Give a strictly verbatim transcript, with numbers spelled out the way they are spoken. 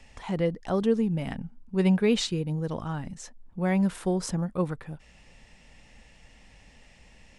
headed elderly man with ingratiating little eyes, wearing a full summer overcoat.